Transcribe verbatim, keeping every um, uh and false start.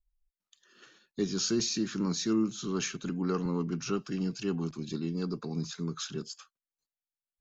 Эти сессии финансируются за счет регулярного бюджета и не требуют выделения дополнительных средств.